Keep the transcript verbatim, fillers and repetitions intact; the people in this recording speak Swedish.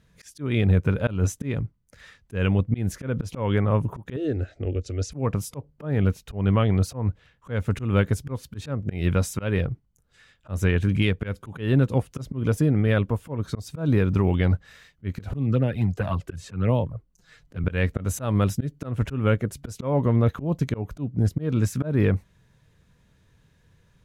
och enheter L S D. Däremot minskade beslagen av kokain, något som är svårt att stoppa enligt Tony Magnusson, chef för Tullverkets brottsbekämpning i Västsverige. Han säger till G P att kokainet ofta smugglas in med hjälp av folk som sväljer drogen, vilket hundarna inte alltid känner av. Den beräknade samhällsnyttan för Tullverkets beslag av narkotika och dopningsmedel i Sverige